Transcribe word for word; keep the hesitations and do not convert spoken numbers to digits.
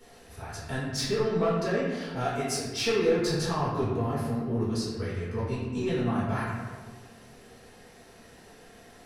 Until Monday, uh, it's a cheerio, ta-ta, goodbye from all of us at Radio Blogging. Ian and I are back